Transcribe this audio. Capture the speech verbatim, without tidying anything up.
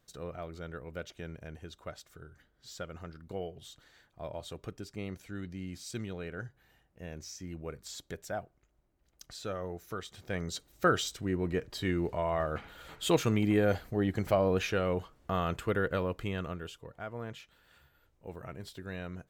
Alexander Ovechkin and his quest for seven hundred goals. I'll also put this game through the simulator and see what it spits out. So first things first, we will get to our social media where you can follow the show on Twitter, L O P N underscore Avalanche, over on Instagram